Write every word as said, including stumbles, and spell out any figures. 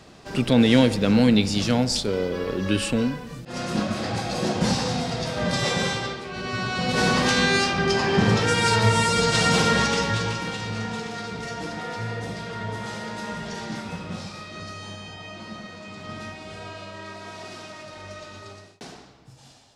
Tout en ayant évidemment une exigence de son.